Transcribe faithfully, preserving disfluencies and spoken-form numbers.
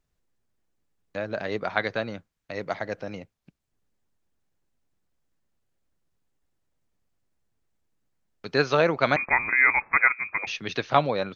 لا لا، هيبقى حاجة تانية. هيبقى حاجة تانية. كنت لسه صغير وكمان مش مش تفهمه يعني.